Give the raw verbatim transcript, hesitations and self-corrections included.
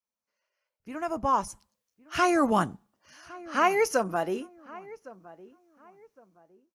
If you don't have a boss, hire one. Hire somebody. Hire somebody. Hire somebody.